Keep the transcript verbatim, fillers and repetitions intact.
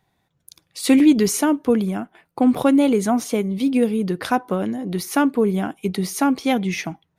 Celui de Saint-Paulien comprenait les anciennes vigueries de Craponne, de Saint-Paulien et de Saint-Pierre-du-Champ.